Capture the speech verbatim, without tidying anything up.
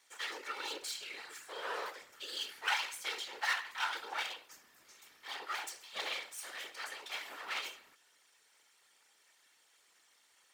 I'm going to fold the right extension back out of the way. I'm going to pin it so that it doesn't get in the way.